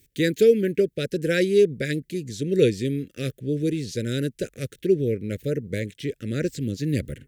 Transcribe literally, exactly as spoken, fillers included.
کینژو مِنٹو پتہٕ درٛایہِ بینکٕکۍ زٕ مُلٲزِم اکھ وُہ وُہُر زنانہٕ تہٕ اکھ ترٛوُہ وُہُر نفر بینک چہِ عمارژ منٛزٕ نٮ۪بر۔